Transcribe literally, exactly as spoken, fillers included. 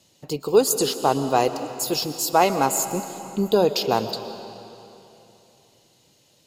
Hat die größte Spannweite zwischen zwei Masten in Deutschland.